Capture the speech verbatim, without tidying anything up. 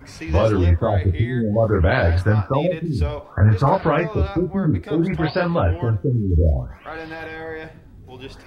See this lip right here? Leather bags, then needed, so and it's all priced with thirty percent less than right in that area. We'll just